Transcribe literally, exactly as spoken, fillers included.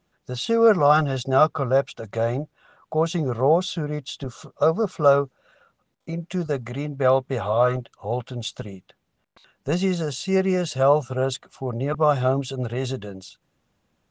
The sewer line has now collapsed again, causing raw sewage to f overflow into the greenbelt behind Halton Street. This is a serious health risk for nearby homes and residents.